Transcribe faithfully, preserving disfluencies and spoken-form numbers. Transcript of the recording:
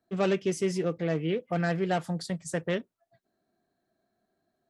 une valeur qui est saisie au clavier, on a vu la fonction qui s'appelle